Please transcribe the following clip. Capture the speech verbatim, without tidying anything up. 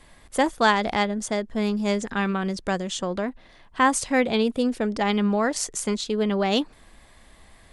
"Seth, lad," Adam said, putting his arm on his brother's shoulder, "hast heard anything from Dinah Morse since she went away?"